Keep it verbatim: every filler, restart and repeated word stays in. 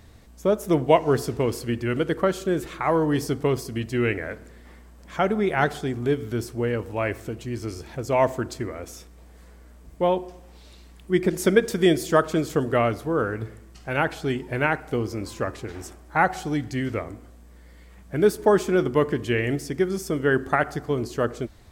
So that's the what we're supposed to be doing, but the question is, how are we supposed to be doing it? How do we actually live this way of life that Jesus has offered to us? Well, we can submit to the instructions from God's word and actually enact those instructions, actually do them. In this portion of the book of James, it gives us some very practical instructions